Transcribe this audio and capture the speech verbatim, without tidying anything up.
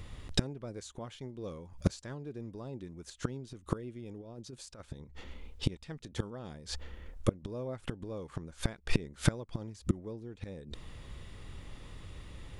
Stunned by the squashing blow, astounded and blinded with streams of gravy and wads of stuffing, he attempted to rise, but blow after blow from the fat pig fell upon his bewildered head.